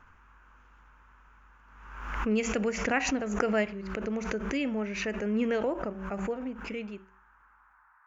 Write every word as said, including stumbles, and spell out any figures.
Мне с тобой страшно разговаривать, потому что ты можешь это ненароком оформить кредит.